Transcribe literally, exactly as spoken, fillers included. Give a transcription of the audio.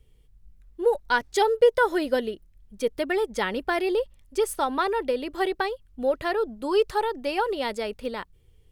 ମୁଁ ଆଚମ୍ବିତ ହୋଇଗଲି, ଯେତେବେଳେ ଜାଣିପାରିଲି ଯେ ସମାନ ଡେଲିଭରି ପାଇଁ ମୋ'ଠାରୁ ଦୁଇ ଥର ଦେୟ ନିଆଯାଇଥିଲା!